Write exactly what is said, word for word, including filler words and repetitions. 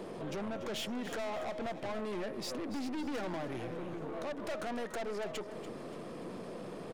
जम्मू कश्मीर का अपना पानी है, इसलिए बिजली भी हमारी है। कब तक हमें कर्जा चुक